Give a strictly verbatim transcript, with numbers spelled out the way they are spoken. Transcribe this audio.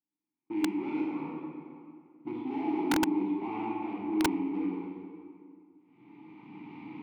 The smaller one was five by forty foot.